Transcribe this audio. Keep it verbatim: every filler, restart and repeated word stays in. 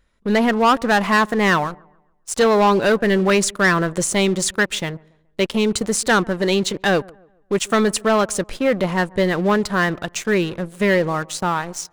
When they had walked about half an hour, still along open and waste ground of the same description, they came to the stump of an ancient oak, which from its relics appeared to have been at one time a tree of very large size.